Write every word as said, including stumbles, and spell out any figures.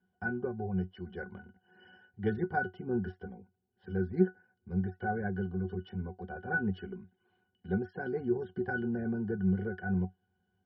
አንዷ በሆነችው ጀርመን ገዢ ፓርቲ መንግስት ነው። ስለዚህ መንግስታዊ አገልግሎቶችን መቆጣጠር አንችልም። ለምሳሌ የሆስፒታልና የመንገድ ምረቃን